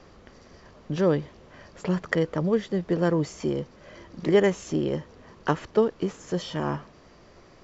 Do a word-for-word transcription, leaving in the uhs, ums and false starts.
джой сладкая таможня в белоруссии для россии авто из сша